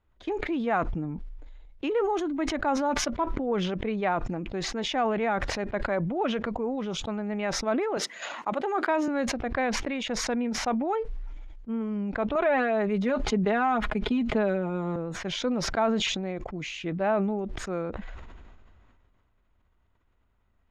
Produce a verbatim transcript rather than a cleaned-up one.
таким приятным. Или, может быть, оказаться попозже приятным. То есть сначала реакция такая: боже, какой ужас, что она на меня свалилась, а потом оказывается такая встреча с самим собой, которая ведет тебя в какие-то совершенно сказочные кущи, да, ну вот